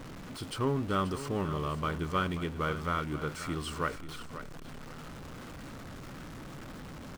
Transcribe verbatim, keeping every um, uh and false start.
to tone down the formula by dividing it by a value that feels right.